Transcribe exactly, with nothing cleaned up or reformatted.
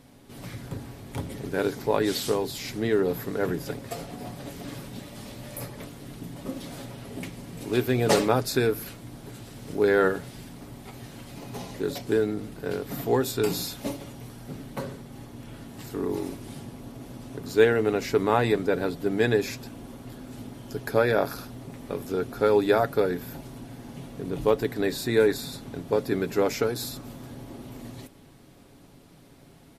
That is Klal Yisrael's shmira from everything. Living in a matziv where there's been uh, forces through Gzerim and Hashemayim that has diminished the koyach of the Kol Yaakov in the Bate Knesiyos and Bate Midrashos.